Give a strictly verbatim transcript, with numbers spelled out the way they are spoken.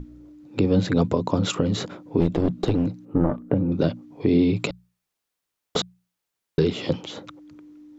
Given Singapore constraints, we do think not think that we can relations.